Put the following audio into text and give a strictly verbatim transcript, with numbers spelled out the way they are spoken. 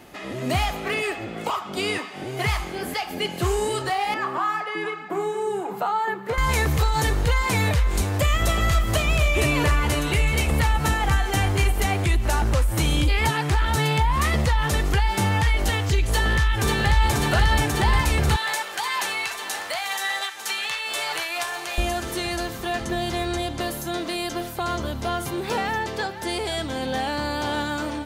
Nesbru, fuck you! tretten sekstito, det er her du vil bo! For en player, for en player, den er fin! Hun er en luring som er alle disse gutta på si. Ja, kom igjen, ta med player, disse chicks er med. For en player, for en player, den er fin! Vi har niogtyve frøkner inn i bussen, vi befaler basen helt opp til himmelen.